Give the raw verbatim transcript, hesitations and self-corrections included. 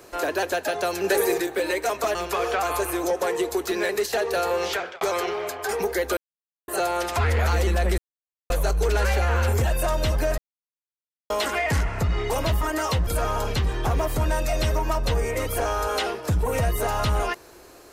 Tata tata tam desi ndipeleka mpani Asasi wabanji kuti nendi shata Muketo Aila kisa kulasha Uyata muketo Wamafana opta Amafuna ngene kumapoireta Uyata